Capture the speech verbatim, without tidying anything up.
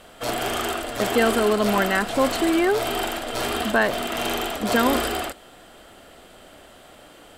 it feels a little more natural to you, but don't